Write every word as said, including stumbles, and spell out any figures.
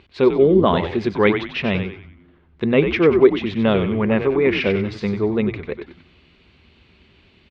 So all life is a great chain, the nature of which is known whenever we are shown a single link of it.